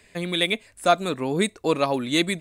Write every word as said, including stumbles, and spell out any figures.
नहीं मिलेंगे। साथ में रोहित और राहुल ये भी